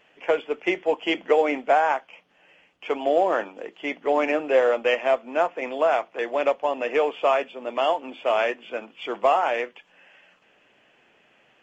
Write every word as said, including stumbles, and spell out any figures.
because the people keep going back to mourn. They keep going in there, and they have nothing left. They went up on the hillsides and the mountainsides and survived,